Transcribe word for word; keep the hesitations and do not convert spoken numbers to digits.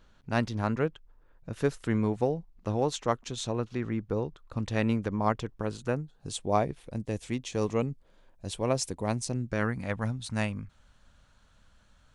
nineteen hundred, a fifth removal, the whole structure solidly rebuilt, containing the martyred president, his wife, and their three children, as well as the grandson bearing Abraham's name.